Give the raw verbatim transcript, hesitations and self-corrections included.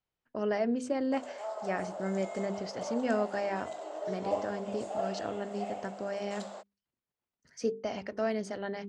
olemiselle. Ja sitten mä mietin, että just esim. Jooga ja meditointi voisi olla niitä tapoja. Ja sitten ehkä toinen sellainen